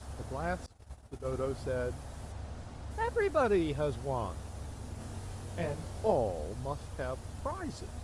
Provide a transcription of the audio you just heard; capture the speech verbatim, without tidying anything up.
At last, the dodo said, "Everybody has won, and all must have prizes."